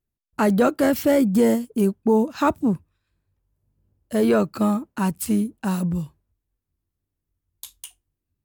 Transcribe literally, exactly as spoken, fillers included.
Àjọkẹ́ fẹ́ jẹ èpo ápù ẹyọ kan àti ààbọ̀.